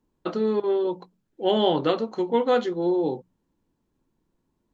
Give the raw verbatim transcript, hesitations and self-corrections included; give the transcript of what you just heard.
나도, 어, 나도 그걸 가지고